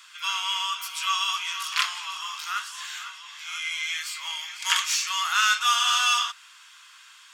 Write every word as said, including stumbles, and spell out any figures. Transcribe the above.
جای خاک نیست و شهدا